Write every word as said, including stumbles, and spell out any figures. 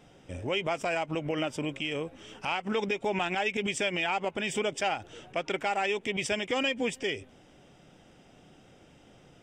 वही भाषा आप लोग बोलना शुरू किए हो। आप लोग देखो महंगाई के विषय में आप अपनी सुरक्षा पत्रकार आयोग के विषय में क्यों नहीं पूछते?